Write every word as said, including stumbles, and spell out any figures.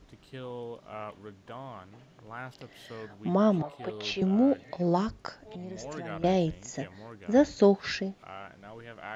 to kill uh, Radon. Last episode we Мама, killed, почему uh, лак не растворяется? Засохший. Uh, now we have